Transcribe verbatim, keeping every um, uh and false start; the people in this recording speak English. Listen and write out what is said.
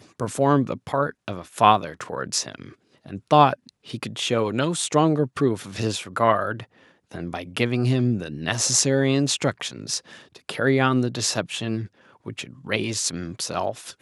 performed the part of a father towards him, and thought he could show no stronger proof of his regard than by giving him the necessary instructions to carry on the deception which had raised himself